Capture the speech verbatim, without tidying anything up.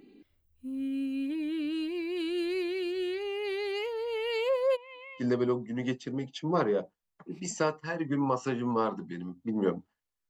Böyle o günü geçirmek için var ya, bir saat her gün masajım vardı benim. Bilmiyorum.